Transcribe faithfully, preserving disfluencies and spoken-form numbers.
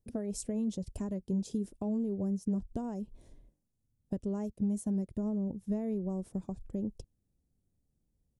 Very strange that Cadogan-Chief only ones not die, but like Missa McDonald very well for hot drink.